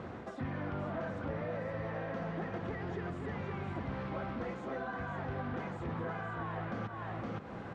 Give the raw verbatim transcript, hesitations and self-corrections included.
What makes me laugh and makes me cry?